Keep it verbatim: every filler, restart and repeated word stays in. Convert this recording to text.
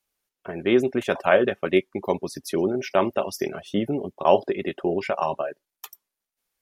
Ein wesentlicher Teil der verlegten Kompositionen stammte aus den Archiven und brauchte editorische Arbeit.